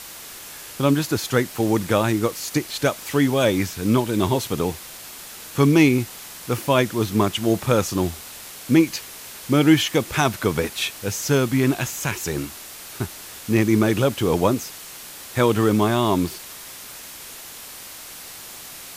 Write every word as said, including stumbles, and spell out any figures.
But I'm just a straightforward guy who got stitched up three ways and not in a hospital. For me, the fight was much more personal. Meet Maruška Pavković, a Serbian assassin. Nearly made love to her once. Held her in my arms.